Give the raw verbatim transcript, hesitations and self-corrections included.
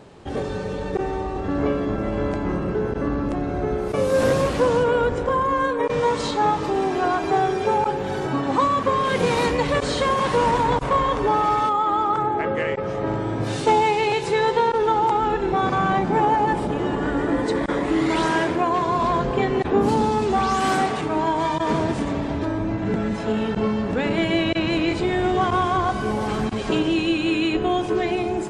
He will raise you up on eagle's wings.